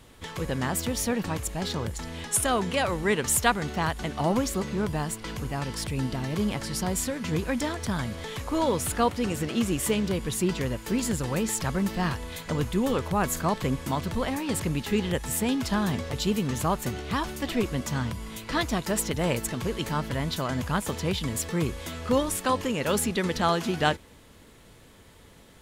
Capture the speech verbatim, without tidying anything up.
with a Master's Certified Specialist. So get rid of stubborn fat and always look your best without extreme dieting, exercise, surgery, or downtime. Cool Sculpting is an easy same-day procedure that freezes away stubborn fat. And with dual or quad sculpting, multiple areas can be treated at the same time, achieving results in half the treatment time. Contact us today. It's completely confidential and the consultation is free. Cool Sculpting at O C Dermatology dot com.